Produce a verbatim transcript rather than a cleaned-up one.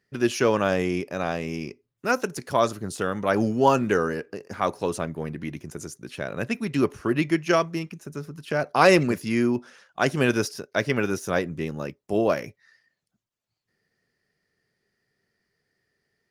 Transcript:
to this show and I and I not that it's a cause of concern, but I wonder how close I'm going to be to consensus in the chat. And I think we do a pretty good job being consensus with the chat. I am with you. I came into this I came into this tonight and being like, boy,